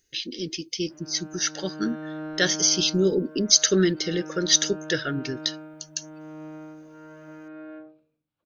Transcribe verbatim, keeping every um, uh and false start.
Entitäten zugesprochen, dass es sich nur um instrumentelle Konstrukte handelt.